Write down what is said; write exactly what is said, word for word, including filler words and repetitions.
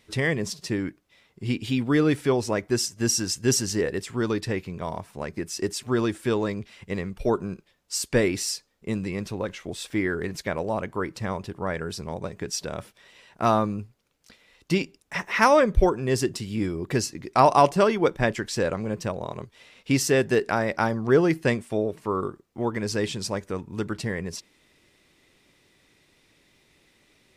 Tarrant Institute, he he really feels like this this is this is it. It's really taking off. Like it's it's really filling an important space in the intellectual sphere, and it's got a lot of great talented writers and all that good stuff. Um, do how important is it to you? Because I'll I'll tell you what Patrick said. I'm going to tell on him. He said that I I'm really thankful for organizations like the Libertarian Institute.